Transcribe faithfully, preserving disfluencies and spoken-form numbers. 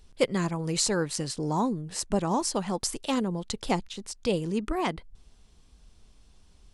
It not only serves as lungs, but also helps the animal to catch its daily bread.